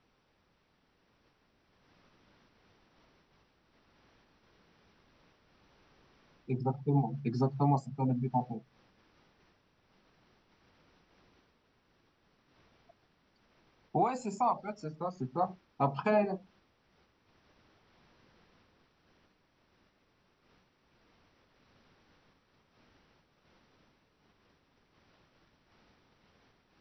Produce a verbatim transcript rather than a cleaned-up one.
Exactement, exactement, ça permet de détendre. Ouais, c'est ça, en fait, c'est ça, c'est ça. Après,